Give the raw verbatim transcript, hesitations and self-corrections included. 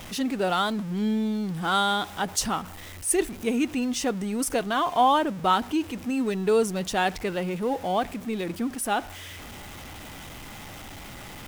session के दौरान हम्म हाँ अच्छा सिर्फ यही तीन शब्द यूज़ करना और बाकी कितनी विंडोज़ में चैट कर रहे हो और कितनी लड़कियों के साथ